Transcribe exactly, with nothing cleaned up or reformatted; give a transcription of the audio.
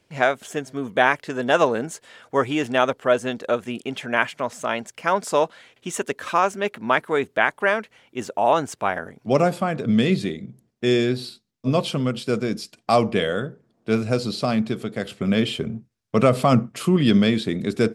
have since moved back to the Netherlands, where he is now the president of the International Science Council. He said the cosmic microwave background is awe-inspiring. What I find amazing is not so much that it's out there, that it has a scientific explanation. What I found truly amazing is that